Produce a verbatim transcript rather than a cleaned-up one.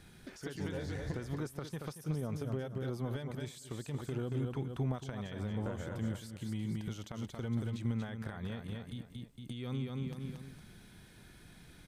To jest w ogóle strasznie fascynujące, bo ja rozmawiałem kiedyś z człowiekiem, który robił tłumaczenia i zajmował się tymi wszystkimi rzeczami, które my widzimy na ekranie i, i, i, i on...